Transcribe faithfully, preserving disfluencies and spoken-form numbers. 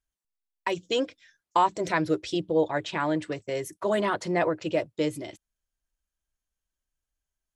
I think oftentimes what people are challenged with is going out to network to get business.